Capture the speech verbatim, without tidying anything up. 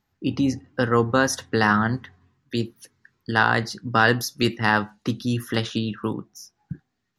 It is a robust plant with large bulbs which have thicky fleshy roots.